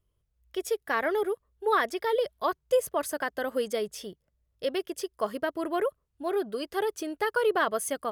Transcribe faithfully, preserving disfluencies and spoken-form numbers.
କିଛି କାରଣରୁ ମୁଁ ଆଜିକାଲି ଅତି ସ୍ପର୍ଶକାତର ହୋଇଯାଇଛି, ଏବେ କିଛି କହିବା ପୂର୍ବରୁ ମୋର ଦୁଇଥର ଚିନ୍ତା କରିବା ଆବଶ୍ୟକ।